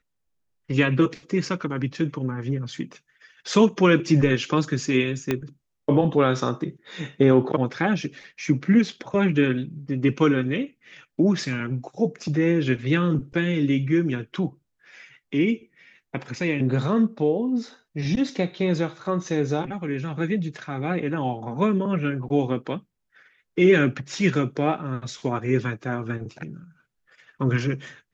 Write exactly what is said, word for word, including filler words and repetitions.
J'ai adopté ça comme habitude pour ma vie ensuite. Sauf pour le petit-déj. Je pense que c'est c'est pas bon pour la santé. Et au contraire, je, je suis plus proche de, de- des Polonais où c'est un gros petit-déj, viande, pain, légumes, il y a tout. Et après ça, il y a une grande pause jusqu'à quinze heures trente, seize heures, où les gens reviennent du travail et là, on remange un gros repas et un petit repas en soirée, vingt heures, vingt et une heures. Donc, je,